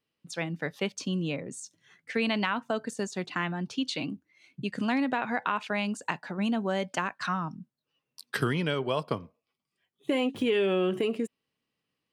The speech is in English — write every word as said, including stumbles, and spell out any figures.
ran for fifteen years. Karina now focuses her time on teaching. You can learn about her offerings at karina wood dot com. Karina, welcome. Thank you. Thank you.